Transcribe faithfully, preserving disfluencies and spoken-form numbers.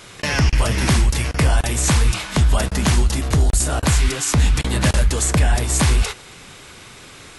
Vai tu jūti gaisli, vai tu jūti pulsācijas, viņa dara to skaisti.